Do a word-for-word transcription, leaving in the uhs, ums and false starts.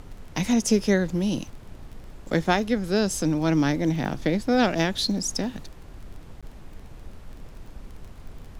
I got to take care of me. If I give this, then what am I going to have? Faith without action is dead.